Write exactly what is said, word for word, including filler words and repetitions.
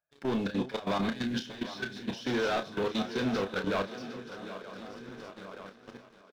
punt d'enclavament suïssa considerat l'origen del rellotge.